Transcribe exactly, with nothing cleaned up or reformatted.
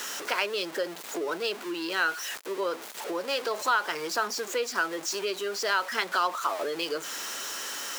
概念跟国内不一样。如果国内的话，感觉上是非常的激烈，就是要看高考的那个